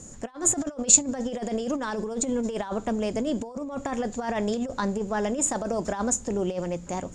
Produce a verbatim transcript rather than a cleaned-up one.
గ్రామసభలో machine Bhagiratha నీరు నాలుగు రోజుల నుండి రావటం లేదని బోరు మోటార్ల ద్వారా నీళ్లు అందివ్వాలని సభలో గ్రామస్తులు లేవనెత్తారు.